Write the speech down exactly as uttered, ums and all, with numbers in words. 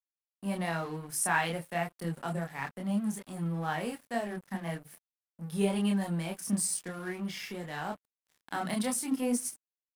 you know, side effect of other happenings in life that are kind of getting in the mix and stirring shit up. Um, and just in case